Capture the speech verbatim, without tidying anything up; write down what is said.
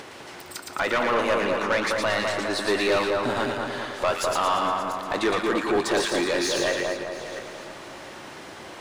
I don't really have any pranks planned for this video, but um, I do have a pretty cool test for you guys today.